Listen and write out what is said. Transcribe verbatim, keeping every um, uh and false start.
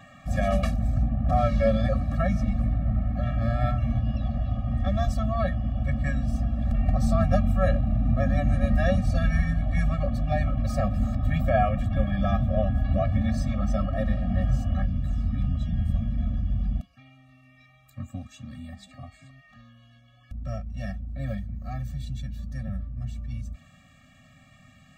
So I'm going a little crazy, um, and that's alright because I signed up for it at the end of the day, so who have I got to blame but myself? To be fair, I would just normally laugh it off, but I can just see myself editing this and cringing the fuck out. Unfortunately, yes, Josh. But yeah, anyway, I had a fish and chips for dinner, mushy peas.